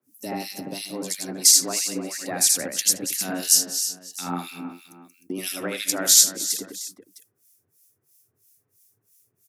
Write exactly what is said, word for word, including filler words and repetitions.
that the Bengals are going to be slightly more desperate just because, um, you know, the Ravens are